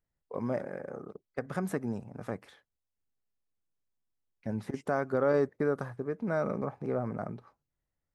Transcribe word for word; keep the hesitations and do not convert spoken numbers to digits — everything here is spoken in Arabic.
وما... كانت بخمسة جنيه أنا فاكر. كان في بتاع جرايد كده تحت بيتنا نروح نجيبها من عنده.